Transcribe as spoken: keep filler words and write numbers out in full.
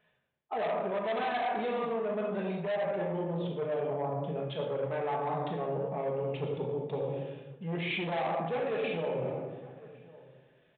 Allora, secondo me, io non sono nemmeno dell'idea che l'uomo supererà la macchina, cioè per me la macchina ad un certo punto riuscirà, già riesce ora.